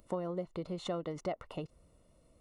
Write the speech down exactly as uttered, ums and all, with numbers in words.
Foyle lifted his shoulders deprecatingly.